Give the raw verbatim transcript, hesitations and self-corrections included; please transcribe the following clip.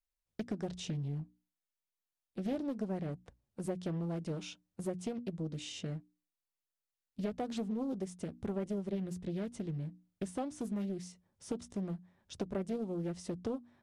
и к огорчению. Верно говорят, за кем молодежь, за тем и будущее. Я также в молодости проводил время с приятелями, и сам сознаюсь, собственно, что проделывал я все то,